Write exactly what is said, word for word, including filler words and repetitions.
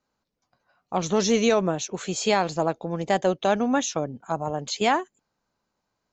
Els dos idiomes oficials de la comunitat autònoma són el valencià i el català.